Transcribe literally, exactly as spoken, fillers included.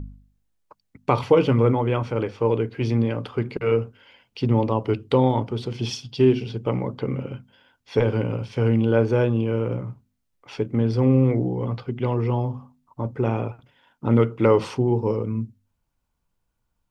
Parfois, j'aime vraiment bien faire l'effort de cuisiner un truc, heu, qui demande un peu de temps, un peu sophistiqué, je sais pas moi, comme, heu, faire, heu, faire une lasagne, heu, faite maison ou un truc dans le genre. Un plat un autre plat au four, hem